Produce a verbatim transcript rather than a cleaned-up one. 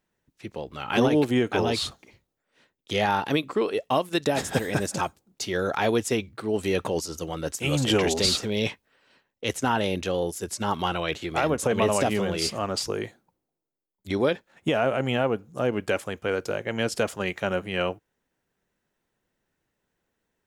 people know. I like vehicles. I like. Yeah, I mean, Gruul, of the decks that are in this top tier, I would say Gruul Vehicles is the one that's the Angels. most interesting to me. It's not Angels. It's not Mono White Humans. I would play I mean, Mono White Humans, honestly. You would? Yeah, I mean, I would. I would definitely play that deck. I mean, that's definitely kind of you know.